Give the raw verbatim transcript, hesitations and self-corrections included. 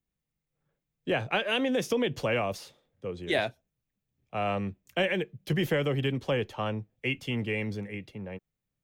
Yeah, I, I mean, they still made playoffs those years. Yeah. Um, and, and to be fair, though, he didn't play a ton. eighteen games in eighteen nineteen.